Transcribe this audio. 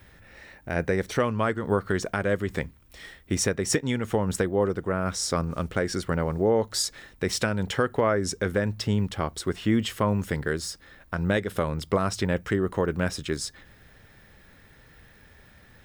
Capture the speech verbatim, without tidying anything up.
Uh, they have thrown migrant workers at everything. He said they sit in uniforms, they water the grass on, on places where no one walks. They stand in turquoise event team tops with huge foam fingers and megaphones blasting out pre-recorded messages.